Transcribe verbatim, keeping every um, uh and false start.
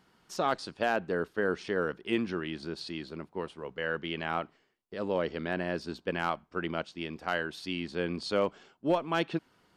Sox have had their fair share of injuries this season. Of course, Robert being out. Eloy Jimenez has been out pretty much the entire season. So what my